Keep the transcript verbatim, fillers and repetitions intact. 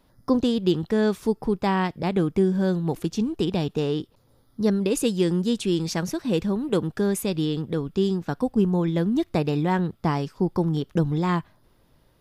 công ty điện cơ Fukuda đã đầu tư hơn một phẩy chín tỷ đài tệ nhằm để xây dựng dây chuyền sản xuất hệ thống động cơ xe điện đầu tiên và có quy mô lớn nhất tại Đài Loan tại khu công nghiệp Đồng La.